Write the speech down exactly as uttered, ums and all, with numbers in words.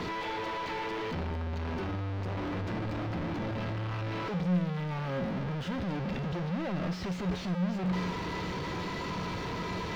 Bonjour et bienvenue à C C T Music.